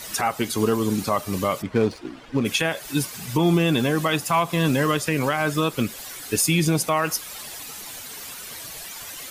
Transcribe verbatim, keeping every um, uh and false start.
topics or whatever we're going to be talking about, because when the chat is booming and everybody's talking and everybody's saying rise up and the season starts,